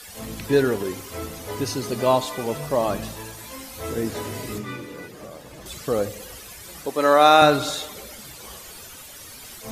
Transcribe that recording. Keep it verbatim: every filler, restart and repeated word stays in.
bitterly. This is the gospel of Christ. Praise God. Let's pray. Open our eyes